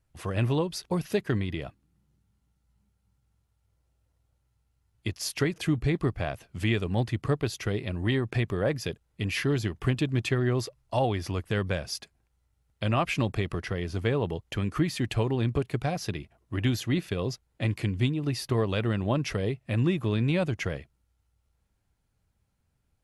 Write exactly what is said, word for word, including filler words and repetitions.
for envelopes or thicker media. Its straight-through paper path via the multi-purpose tray and rear paper exit ensures your printed materials always look their best. An optional paper tray is available to increase your total input capacity, reduce refills, and conveniently store letter in one tray and legal in the other tray.